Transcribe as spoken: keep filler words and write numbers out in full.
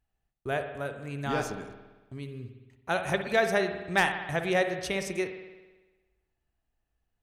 Let let me not. Yes, it is. I mean, have you guys had Matt? Have you had the chance to get